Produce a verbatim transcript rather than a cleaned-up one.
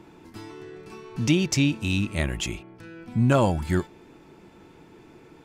D T E Energy. Know your